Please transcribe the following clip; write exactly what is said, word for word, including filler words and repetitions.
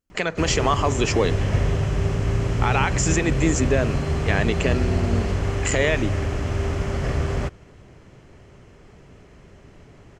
كانت ماشيه معاه حظ شويه، على عكس زين الدين زيدان يعني كان خيالي.